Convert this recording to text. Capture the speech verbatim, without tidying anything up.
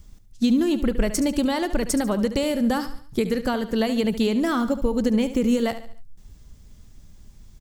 இன்னும் இப்படி பிரச்சனைக்கு மேல பிரச்சனை வந்துட்டே இருந்தா எதிர்காலத்துல எனக்கு என்ன ஆக போகுதுன்னே தெரியல.